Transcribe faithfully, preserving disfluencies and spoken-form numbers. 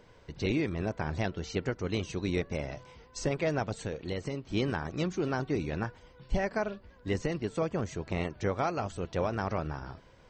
这月民的大量都写着主领数个月呗，三个那不错，来生体那你们说那对月呢，太个来生的作用数根，主要老说这我拿着呢。